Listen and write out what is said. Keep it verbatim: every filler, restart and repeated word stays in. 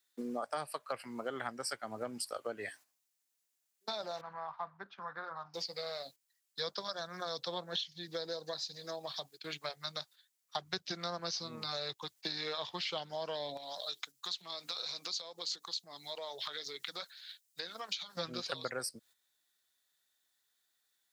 من وقتها أفكر في مجال الهندسة كمجال مستقبلي يعني. لا لا أنا ما حبيتش مجال الهندسة ده يعتبر، يعني أنا يعتبر ماشي فيه بقى لي أربع سنين وما حبيتوش بأمانة. حبيت إن أنا مثلا كنت أخش عمارة، قسم هندسة أه بس قسم عمارة أو حاجة زي كده، لأن أنا مش حابب هندسة. بحب الرسم.